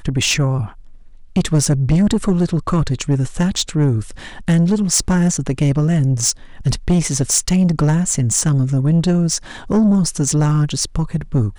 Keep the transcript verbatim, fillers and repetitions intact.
to be sure. It was a beautiful little cottage with a thatched roof, and little spires at the gable ends, and pieces of stained glass in some of the windows, almost as large as pocket books.